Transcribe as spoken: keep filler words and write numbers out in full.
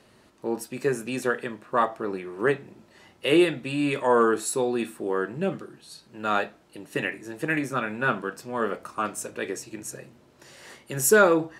Well, it's because these are improperly written. A and B are solely for numbers, not infinities. Infinity is not a number, it's more of a concept, I guess you can say. And so,